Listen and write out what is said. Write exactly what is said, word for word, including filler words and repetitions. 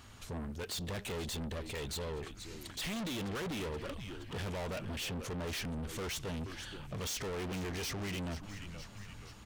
firm that's decades and decades old. It's handy in radio, though, to have all that much information in the first thing of a story when you're just reading a